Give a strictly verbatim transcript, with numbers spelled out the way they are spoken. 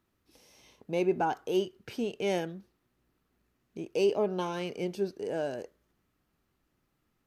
maybe about eight p.m., the eight or nine inter, uh,